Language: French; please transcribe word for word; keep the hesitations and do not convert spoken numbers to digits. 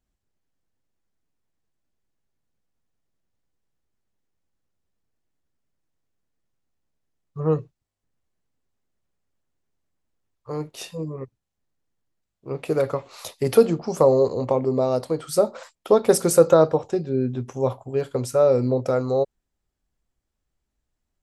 Mhm. Ok, ok, d'accord. Et toi, du coup, enfin, on, on parle de marathon et tout ça. Toi, qu'est-ce que ça t'a apporté de, de pouvoir courir comme ça, euh, mentalement?